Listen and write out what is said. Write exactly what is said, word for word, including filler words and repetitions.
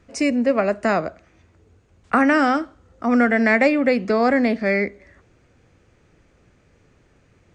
வச்சிருந்து வளர்த்தாவ. ஆனால் அவனோட நடையுடை தோரணைகள்,